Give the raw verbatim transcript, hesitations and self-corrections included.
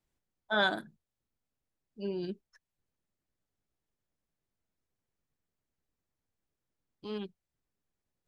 Ờ. Ừ. Ừ.